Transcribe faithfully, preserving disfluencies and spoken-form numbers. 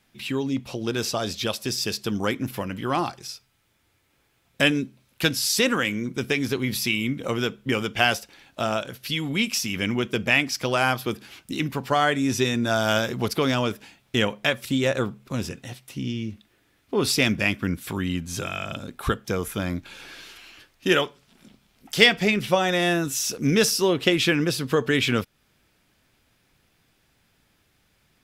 purely politicized justice system right in front of your eyes. And considering the things that we've seen over the you know the past uh, few weeks, even with the bank's collapse, with the improprieties in uh, what's going on with you know F T or what is it F T? What was Sam Bankman-Fried's uh, crypto thing? You know, campaign finance, mislocation, and misappropriation of